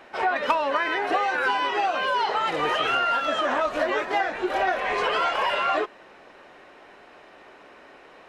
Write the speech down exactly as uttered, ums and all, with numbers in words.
They call right here. Officer Hauser, right there.